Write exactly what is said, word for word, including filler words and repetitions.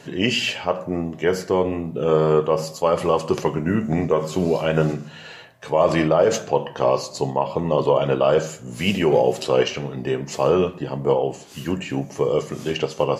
Ich hatte gestern äh, das zweifelhafte Vergnügen, dazu einen quasi Live-Podcast zu machen, also eine Live-Videoaufzeichnung in dem Fall. Die haben wir auf YouTube veröffentlicht. Das war das